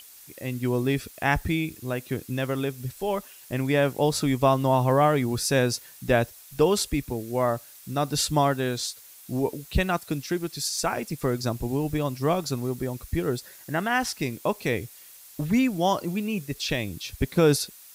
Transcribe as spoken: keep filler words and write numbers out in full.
and you will live happy like you never lived before. And we have also Yuval Noah Harari, who says that those people who are not the smartest, who cannot contribute to society, for example, will be on drugs and will be on computers. And I'm asking, okay, we want, we need the change, because